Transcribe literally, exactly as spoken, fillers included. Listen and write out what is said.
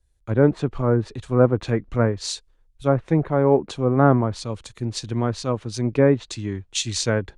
I don't suppose it will ever take place, but I think I ought to allow myself to consider myself as engaged to you, she said.